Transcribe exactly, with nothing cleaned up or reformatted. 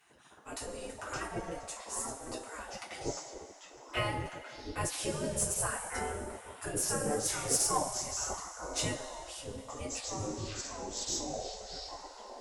or to leave private interests to projects. And as human society, concerns solely about general human interests.